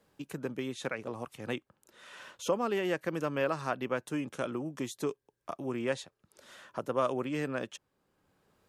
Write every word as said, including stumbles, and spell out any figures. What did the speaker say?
ka dambeeyey sharciga la hor keenay. Soomaaliya ayaa ka mid ah meelaha dhibaatooyinka lagu geysto wariyaasha. Haddaba wariyaheena